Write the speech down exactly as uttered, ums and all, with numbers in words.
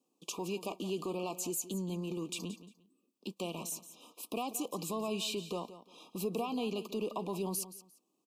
człowieka i jego relacje z innymi ludźmi. I teraz w pracy odwołaj się do wybranej lektury obowiązkowej